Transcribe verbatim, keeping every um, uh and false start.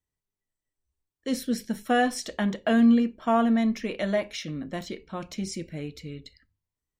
This was the first and only parliamentary election that it participated.